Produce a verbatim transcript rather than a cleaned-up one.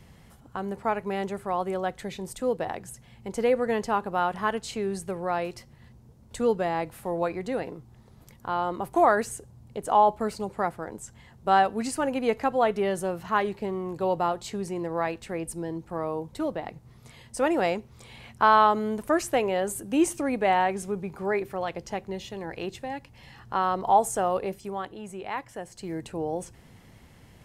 I'm the product manager for all the electrician's tool bags, and today we're going to talk about how to choose the right tool bag for what you're doing. Um, of course, it's all personal preference, but we just want to give you a couple ideas of how you can go about choosing the right Tradesman Pro tool bag. So anyway, um, the first thing is these three bags would be great for like a technician or H V A C. Um, also, if you want easy access to your tools,